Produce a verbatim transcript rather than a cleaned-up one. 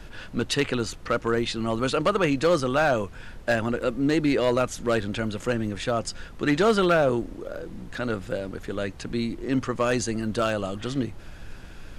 meticulous preparation and all the rest. And by the way, he does allow, uh, when, uh, maybe all that's right in terms of framing of shots, but he does allow uh, kind of, um, if you like, to be improvising in dialogue, doesn't he?